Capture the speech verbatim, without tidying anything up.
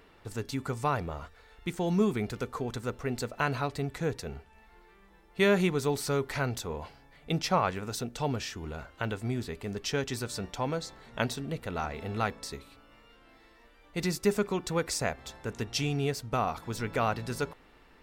of the Duke of Weimar before moving to the court of the Prince of Anhalt-in-Köthen. Here he was also cantor, in charge of the Saint Thomas Schule and of music in the churches of Saint Thomas and Saint Nikolai in Leipzig. It is difficult to accept that the genius Bach was regarded as a